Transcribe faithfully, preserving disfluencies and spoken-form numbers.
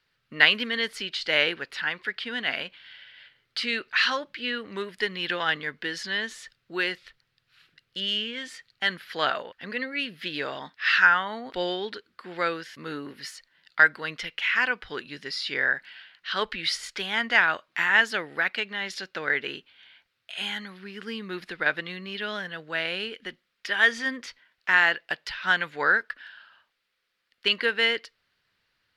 ninety minutes each day with time for Q and A to help you move the needle on your business with ease and flow. I'm going to reveal how bold growth moves are going to catapult you this year, help you stand out as a recognized authority, and really move the revenue needle in a way that doesn't add a ton of work. Think of it